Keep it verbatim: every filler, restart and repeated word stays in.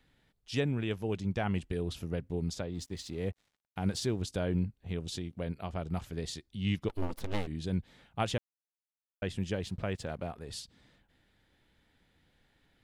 generally avoiding damage bills for Red Bull and Mercedes this year. And at Silverstone, he obviously went, I've had enough of this. You've got more to lose. And I actually had a conversation with Jason Plato about this.